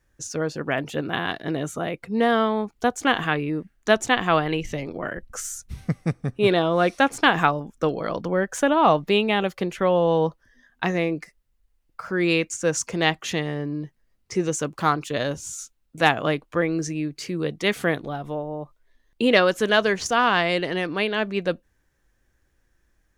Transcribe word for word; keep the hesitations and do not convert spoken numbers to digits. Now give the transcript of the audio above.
throws a wrench in that and is like, no, that's not how you, that's not how anything works. You know, like, that's not how the world works at all. Being out of control, I think, creates this connection to the subconscious that like brings you to a different level. You know, it's another side, and it might not be the